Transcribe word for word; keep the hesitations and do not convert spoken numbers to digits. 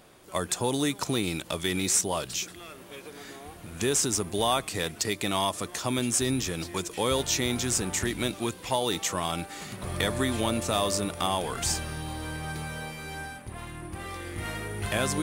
are totally clean of any sludge. This is a blockhead taken off a Cummins engine with oil changes and treatment with Polytron every one thousand hours. As we